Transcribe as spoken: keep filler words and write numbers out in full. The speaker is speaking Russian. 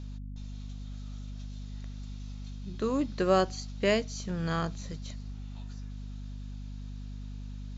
дудь двадцать пять семнадцать